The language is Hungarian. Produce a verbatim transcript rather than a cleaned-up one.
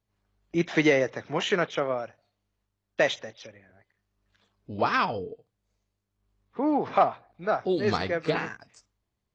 Itt figyeljetek, most jön a csavar. Testet cserélnek. Wow! Húha! Na, oh my god!